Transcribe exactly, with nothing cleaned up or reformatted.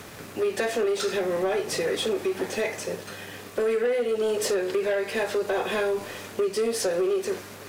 we definitely should have a right to. It shouldn't be protected. But we really need to be very careful about how we do so. We need to